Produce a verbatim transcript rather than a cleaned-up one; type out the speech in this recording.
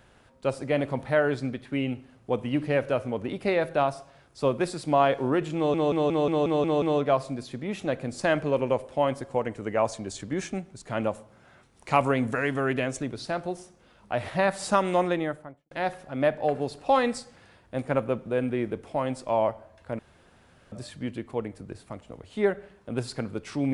Just again a comparison between what the U K F does and what the E K F does. So this is my original Gaussian distribution. I can sample a lot of points according to the Gaussian distribution. It's kind of covering very, very densely with samples. I have some nonlinear function f. I map all those points, and kind of the, then the, the points are kind of distributed according to this function over here. And this is kind of the true